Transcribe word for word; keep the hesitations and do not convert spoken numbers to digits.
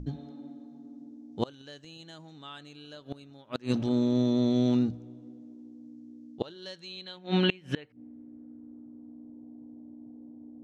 والذين هم عن اللغو معرضون والذين هم للزكاة